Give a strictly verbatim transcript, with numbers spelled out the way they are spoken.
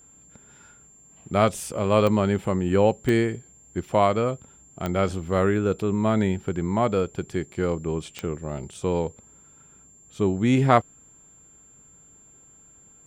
That's a lot of money from your pay, the father, and that's very little money for the mother to take care of those children. So, so we have